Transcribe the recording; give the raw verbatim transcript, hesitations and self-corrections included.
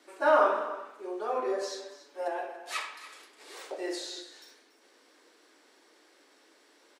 Now, you'll notice that this